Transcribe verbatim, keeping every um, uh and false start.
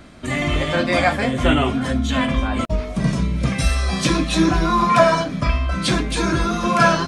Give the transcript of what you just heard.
¿Esto no tiene café? Eso no. Vale.